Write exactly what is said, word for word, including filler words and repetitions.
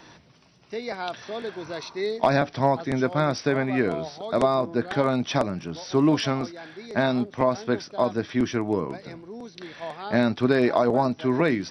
I have talked in the past seven years about the current challenges, solutions and prospects of the future world. And today I want to raise